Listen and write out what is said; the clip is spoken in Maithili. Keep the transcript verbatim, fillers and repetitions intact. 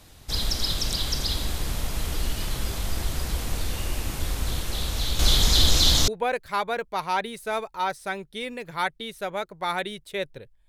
ऊबड़ खाबड़ पहाड़ीसभ आ सङ्कीर्ण घाटीसभक बाहरी क्षेत्र।